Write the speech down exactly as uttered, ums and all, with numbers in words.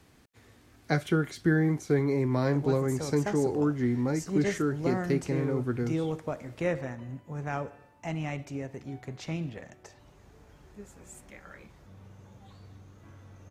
After experiencing a mind-blowing so sensual accessible. orgy, Mike so was sure he had taken an overdose. Deal with what you're given without any idea that you could change it. This is scary.